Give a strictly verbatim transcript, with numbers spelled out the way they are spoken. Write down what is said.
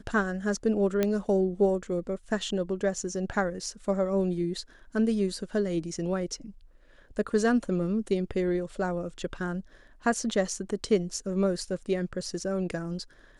Pan has been ordering a whole wardrobe of fashionable dresses in Paris for her own use and the use of her ladies-in-waiting. The chrysanthemum, the imperial flower of Japan, has suggested the tints of most of the Empress's own gowns,